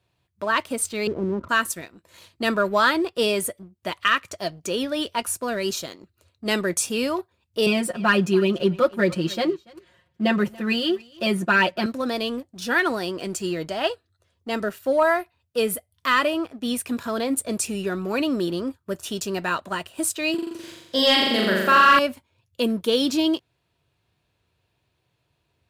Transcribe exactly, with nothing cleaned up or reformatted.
Black history in your classroom. Number one is the act of daily exploration. Number two is by doing a book rotation. Number three is by implementing journaling into your day. Number four is adding these components into your morning meeting with teaching about Black history. And number five, engaging